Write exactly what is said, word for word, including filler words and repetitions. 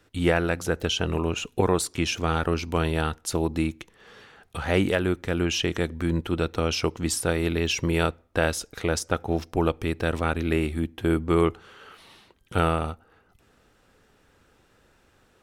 jellegzetesen orosz, orosz kisvárosban játszódik, a helyi előkelőségek bűntudata a sok visszaélés miatt tesz Chlestakovból, a pétervári léhűtőből.